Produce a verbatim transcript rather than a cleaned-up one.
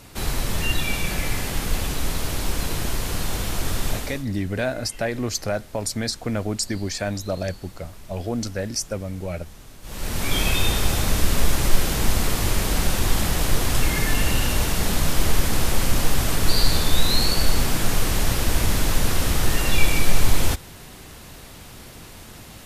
Aquest llibre està il·lustrat pels més coneguts dibuixants de l'època, alguns d'ells d'avantguarda.